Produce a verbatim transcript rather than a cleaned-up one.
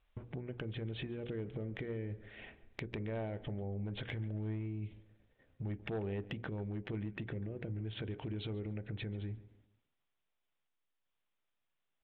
una canción así de reggaetón que, que tenga como un mensaje muy muy poético, muy político, ¿no? También estaría curioso ver una canción así.